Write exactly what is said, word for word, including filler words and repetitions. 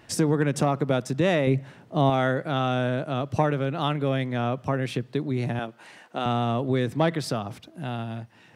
that we're going to talk about today are uh, uh, part of an ongoing uh, partnership that we have uh, with Microsoft. Uh,